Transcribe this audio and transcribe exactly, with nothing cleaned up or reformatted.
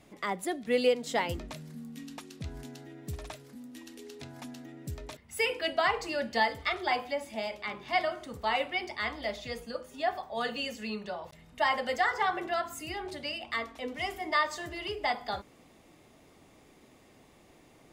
adds a brilliant shine. Say goodbye to your dull and lifeless hair and hello to vibrant and luscious looks you have always dreamed of. Try the Bajaj Almond Drops Serum today and embrace the natural beauty that comes.